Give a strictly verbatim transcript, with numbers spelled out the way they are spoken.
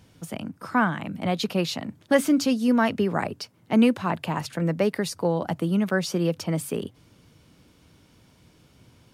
crime, and education. Listen to You Might Be Right, a new podcast from the Baker School at the University of Tennessee.